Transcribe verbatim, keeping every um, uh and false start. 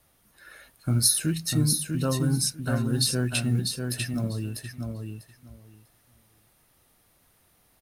Constricting Dolphins and researching technology.